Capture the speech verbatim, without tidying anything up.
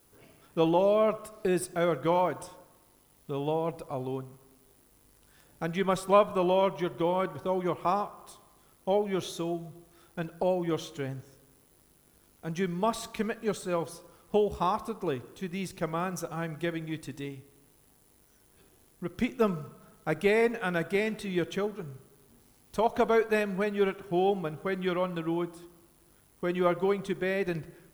The Lord is our God, the Lord alone. And you must love the Lord your God with all your heart, all your soul, and all your strength. And you must commit yourselves wholeheartedly to these commands that I am giving you today. Repeat them again and again to your children. Talk about them when you're at home and when you're on the road, when you are going to bed, and